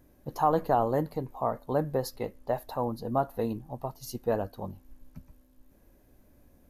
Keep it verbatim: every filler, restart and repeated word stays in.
Metallica, Linkin Park, Limp Bizkit, Deftones et Mudvayne ont participé à la tournée.